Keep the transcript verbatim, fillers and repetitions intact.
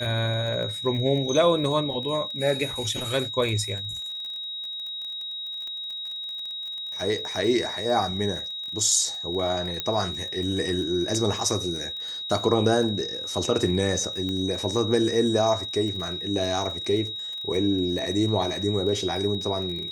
فروم هوم، ولقوا ان هو الموضوع ناجح وشغال كويس يعني. حقيقة حقيقة حقيقة يا عمنا. بص، هو يعني طبعا ال- ال- الازمه اللي حصلت ال- بتاع كورونا ده فلترت الناس، ال- فلترت بقى اللي اللي يعرف يتكيف مع اللي يعرف يتكيف، واللي قديمه على قديمه يا باشا. اللي على قديمه ده طبعا